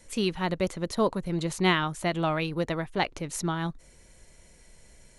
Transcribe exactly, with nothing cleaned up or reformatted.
"Steve had a bit of a talk with him just now," said Laurie with a reflective smile.